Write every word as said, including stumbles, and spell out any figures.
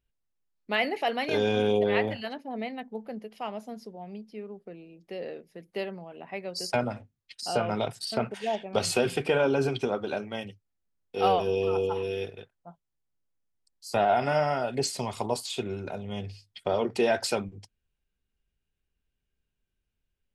مع ان في المانيا مثلا الجامعات آه، اللي انا فاهماه انك ممكن تدفع مثلا سبعمية يورو في الت... في الترم ولا حاجه وتدخل. السنة السنة اه لا في السنه السنة. كلها كمان. بس هي الفكرة لازم تبقى بالألماني. اه اه صح آه، صح. فأنا لسه ما خلصتش الألماني، فقلت إيه أكسب